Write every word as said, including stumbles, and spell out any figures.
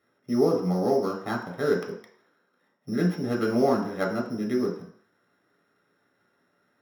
He was, moreover, half a heretic, and Vincent had been warned to have nothing to do with him.